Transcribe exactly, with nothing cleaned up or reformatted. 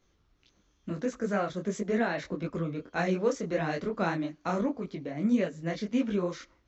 Ну, ты сказала, что ты собираешь кубик Рубик, а его собирают руками, а рук у тебя нет, значит и врешь.